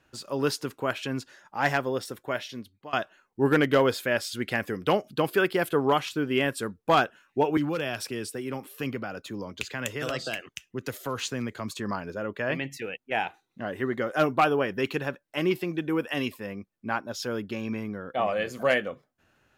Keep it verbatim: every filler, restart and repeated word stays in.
a list of questions. I have a list of questions, but we're going to go as fast as we can through them. Don't don't feel like you have to rush through the answer, but what we would ask is that you don't think about it too long. Just kind of hit like us that. with the first thing that comes to your mind. Is that okay? I'm into it. Yeah. All right, here we go. Oh, by the way, they could have anything to do with anything, not necessarily gaming or. Oh, it's random.